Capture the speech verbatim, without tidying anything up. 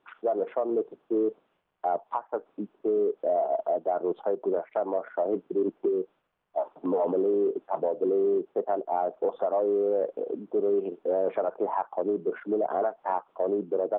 زن نشان میده که پس از اینکه در روزهای گذشته ما شاهد بودیم که معامله تبادله ستن از اسرای گروه شبکه حقانی به شمول انس حقانی برادر